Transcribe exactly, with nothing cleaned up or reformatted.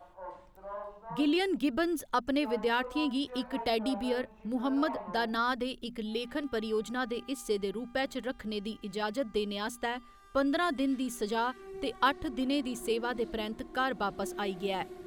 Gillian gibbons अपने विद्यार्थियें गी इक टेडी बियर, मुहम्मद दा नांऽ दे इक लेखन परियोजना दे हिस्से दे रूपै च रक्खने दी इजाजत देने आस्तै पंदरां दिन दी स'जा ते अट्ठ दिनें दी सेवा दे परैंत्त घर बापस आई गेआ ऐ।